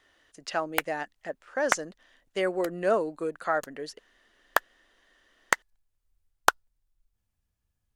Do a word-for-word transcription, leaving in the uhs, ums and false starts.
to tell me that at present there were no good carpenters.